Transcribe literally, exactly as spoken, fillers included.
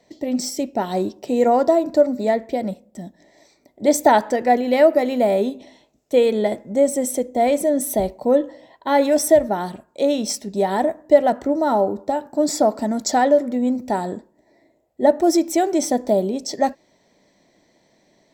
principai che roda intorn via al pianeta. D'estat Galileo Galilei, del diciassettesem secol, a osservar e studiar per la prima volta con soca nocial rudimental. La posizione di satelliti la